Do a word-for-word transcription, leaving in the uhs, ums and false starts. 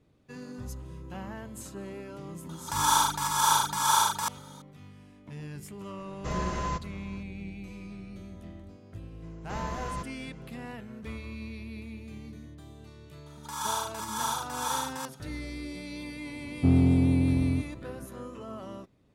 And sails the sea. It's loaded deep, as deep can be, but not as deep.